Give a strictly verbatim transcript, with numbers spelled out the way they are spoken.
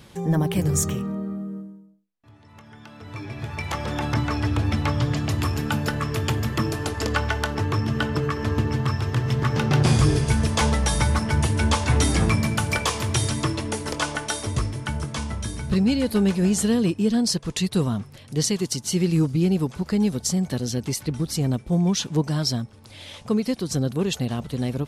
na Makedonski. Примирието меѓу Израел и Иран се почитува. Десетици цивили убиени во пукање во Центар за дистрибуција на помош во Газа. Комитетот за надворешни работи на Европскиот